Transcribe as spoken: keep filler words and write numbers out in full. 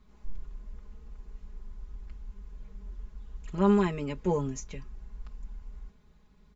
ломай меня полностью